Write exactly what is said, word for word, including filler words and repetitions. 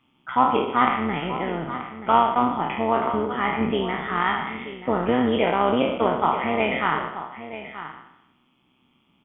ข้อผิดพลาดอันไหนเออก็ต้องขอโทษคุณลูกค้าจริงๆนะคะส่วนเรื่องนี้เดี๋ยวเรารีบตรวจสอบให้เลยค่ะ